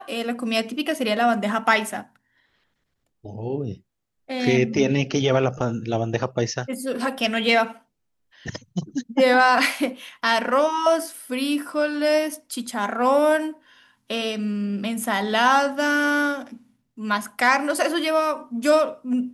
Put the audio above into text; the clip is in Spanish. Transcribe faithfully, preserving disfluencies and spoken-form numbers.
eh, la comida típica sería la bandeja paisa. Uy, ¿qué Em, tiene que llevar la, pan- la bandeja paisa? Eso, ¿a qué no lleva? Lleva arroz, frijoles, chicharrón, em, ensalada, más carne. O sea, eso lleva. Yo, mm,